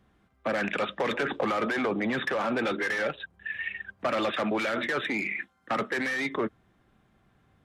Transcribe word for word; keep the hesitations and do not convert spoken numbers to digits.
para el transporte escolar de los niños que bajan de las veredas, para las ambulancias y parte médico.